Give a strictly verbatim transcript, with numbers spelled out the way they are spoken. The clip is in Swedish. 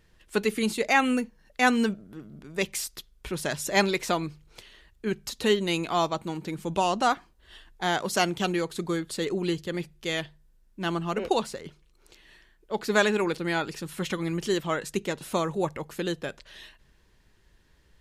För att det finns ju en, en växtprocess, en liksom uttöjning av att någonting får bada. Eh, och sen kan det ju också gå ut sig olika mycket när man har det på sig. Också väldigt roligt om jag liksom för första gången i mitt liv har stickat för hårt och för litet.